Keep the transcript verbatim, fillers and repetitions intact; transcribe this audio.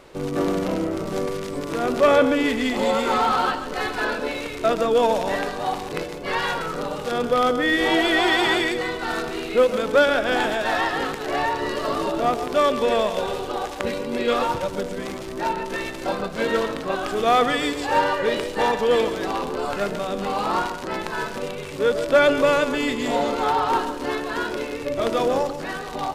Stand by me. Oh Lord, stand by me. As I walk. Stand by me. Help me back. If I stumble, pick me up, help me drink from the bitter cup till I reach reach for glory. Stand by me. Stand by me. As I walk.